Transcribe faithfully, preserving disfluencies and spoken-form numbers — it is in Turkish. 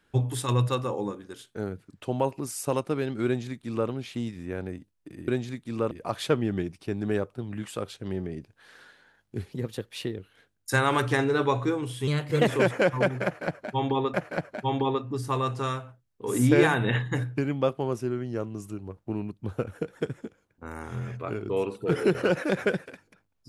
Tavuklu salata da olabilir. Evet. Ton balıklı salata benim öğrencilik yıllarımın şeyiydi. Yani e, öğrencilik yıllar akşam yemeğiydi. Kendime yaptığım lüks akşam yemeğiydi. Yapacak bir şey yok. Sen ama kendine bakıyor musun ya? Köri sos, tavuk, ton balık, ton balıklı salata. O iyi Sen yani. senin bakmama sebebin yalnızlığın bak. Bunu unutma. Ha, bak Evet. doğru söylüyorsun.